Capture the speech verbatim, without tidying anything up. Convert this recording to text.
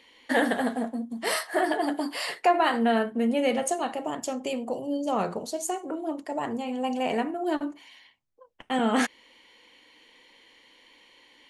Các bạn ờ, như thế là chắc là các bạn trong team cũng giỏi, cũng xuất sắc đúng không? Các bạn nhanh lanh lẹ lắm đúng không? Ờ.